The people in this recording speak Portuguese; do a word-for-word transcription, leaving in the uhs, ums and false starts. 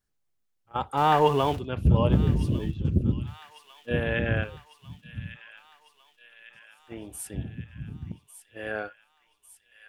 Ah, ah, Orlando, né? Flórida, isso mesmo. É, sim, sim. É,